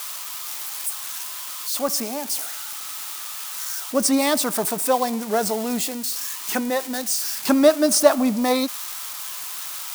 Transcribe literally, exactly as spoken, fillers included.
So what's the answer? What's the answer for fulfilling the resolutions, commitments, commitments that we've made?